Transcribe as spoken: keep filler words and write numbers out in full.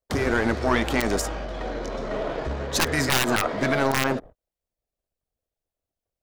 Theater in Emporia, Kansas. Check these guys out. They've been in line